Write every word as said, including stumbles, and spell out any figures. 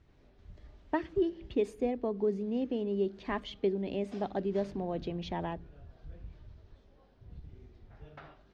وقتی یک پیستر با گزینه بین یک کفش بدون اسم و آدیداس مواجه می شود.